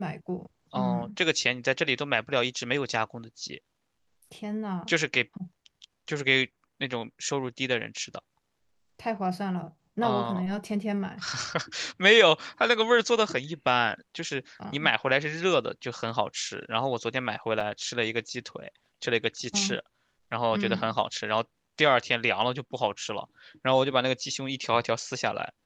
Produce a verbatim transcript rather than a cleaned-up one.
买过。嗯，嗯，这个钱你在这里都买不了一只没有加工的鸡，天呐，就是给就是给那种收入低的人吃的。太划算了，那我可能嗯，要天天买。没有，它那个味儿做的很一般，就是你嗯买回来是热的就很好吃。然后我昨天买回来吃了一个鸡腿，吃了一个鸡嗯翅，然后觉得很嗯好吃。然后第二天凉了就不好吃了，然后我就把那个鸡胸一条一条撕下来，